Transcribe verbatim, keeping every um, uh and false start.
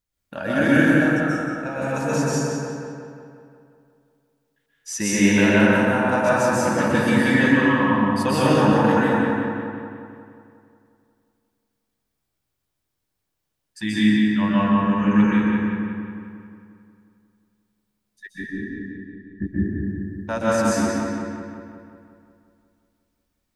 Ahí, sí, la verdad, sí, sí, porque aquí viviendo solo en Monterrey. Sí, sí, no, no, no, no, no, no, no, sí, sí, sí, sí, sí, sí, sí, sí, sí, sí,